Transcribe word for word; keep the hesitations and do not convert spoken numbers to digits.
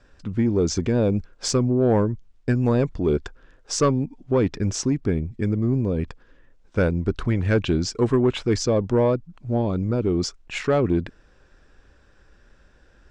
Villas again, some warm and lamplit, some white and sleeping in the moonlight. Then, between hedges, over which they saw broad wan meadows shrouded